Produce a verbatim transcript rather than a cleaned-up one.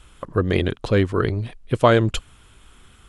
remain at Clavering. If I am